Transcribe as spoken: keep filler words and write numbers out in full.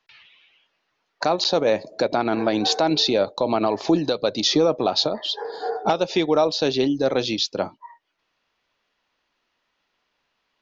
Cal saber que tant en la instància com en el full de petició de places ha de figurar el segell de registre.